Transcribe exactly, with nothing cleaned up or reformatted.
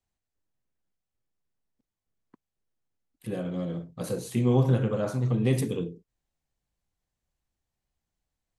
Claro, no, no. O sea, sí me gustan las preparaciones con leche, pero